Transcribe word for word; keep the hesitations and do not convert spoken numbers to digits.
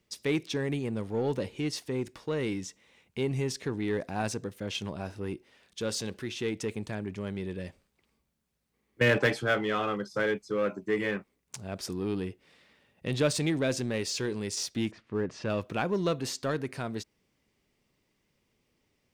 his faith journey and the role that his faith plays in his career as a professional athlete. Justin, appreciate taking time to join me today. Man, thanks for having me on. I'm excited to uh, to dig in. Absolutely. And Justin, your resume certainly speaks for itself, but I would love to start the conversation